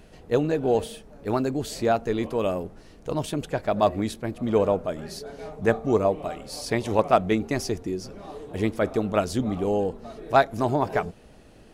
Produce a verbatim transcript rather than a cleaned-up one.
É um negócio, é uma negociata eleitoral. Então nós temos que acabar com isso para a gente melhorar o país, depurar o país. Se a gente votar bem, tenha certeza, a gente vai ter um Brasil melhor, vai, nós vamos acabar.